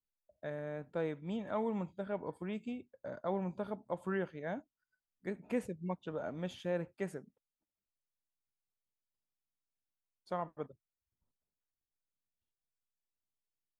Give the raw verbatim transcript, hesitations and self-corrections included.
آه طيب، مين أول منتخب أفريقي آه أول منتخب أفريقي ها ك- كسب ماتش بقى، مش شارك، كسب. صعب ده.